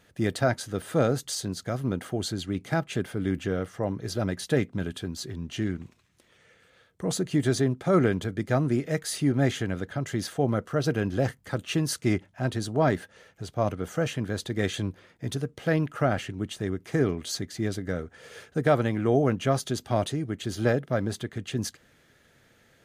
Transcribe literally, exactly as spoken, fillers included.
The attacks are the first since government forces recaptured Fallujah from Islamic State militants in June. Prosecutors in Poland have begun the exhumation of the country's former president Lech Kaczynski and his wife as part of a fresh investigation into the plane crash in which they were killed six years ago. The governing Law and Justice Party, which is led by Mister Kaczynski,